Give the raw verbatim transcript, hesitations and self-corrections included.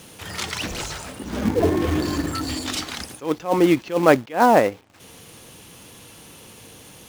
Don't tell me you killed my guy.